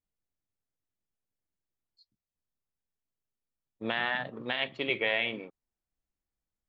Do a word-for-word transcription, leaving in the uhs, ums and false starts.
मैं मैं एक्चुअली गया ही नहीं।